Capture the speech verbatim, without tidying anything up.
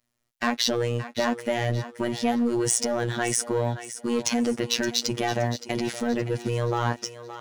Actually, back then, when Hyunwoo was still in high school, we attended the church together, and he flirted with me a lot.